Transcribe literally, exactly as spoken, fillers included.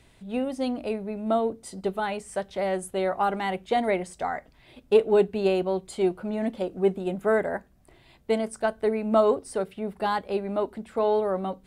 Using a remote device such as their automatic generator start, it would be able to communicate with the inverter. Then it's got the remote, so if you've got a remote control or remote